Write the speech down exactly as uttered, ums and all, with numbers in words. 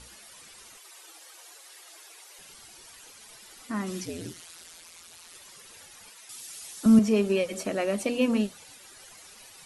हाँ जी। मुझे भी अच्छा लगा, चलिए मिल